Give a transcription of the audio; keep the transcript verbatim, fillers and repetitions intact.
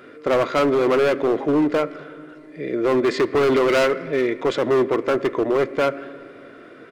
trabajando de manera conjunta, eh, donde se pueden lograr eh, cosas muy importantes como esta,